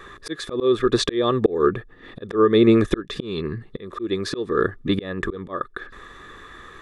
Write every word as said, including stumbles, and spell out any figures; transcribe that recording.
Six fellows were to stay on board, and the remaining thirteen, including Silver, began to embark.